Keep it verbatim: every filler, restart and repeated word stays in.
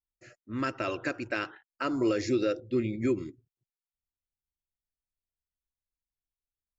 Mata el capità amb l'ajuda d'un llum.